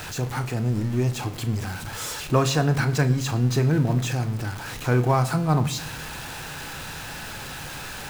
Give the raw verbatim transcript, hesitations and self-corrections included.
저 파괴하는 인류의 적입니다. 러시아는 당장 이 전쟁을 멈춰야 합니다. 결과와 상관없이